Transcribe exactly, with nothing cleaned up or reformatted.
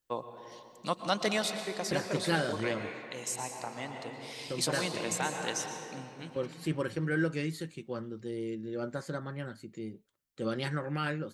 No, no han tenido certificaciones, pero se practicadas, ocurren. digamos. Exactamente. Y Son son muy prácticas. interesantes. Ujú. Por, sí, por ejemplo, él lo que dice es que cuando te levantás a la mañana, si te, te bañás normal, o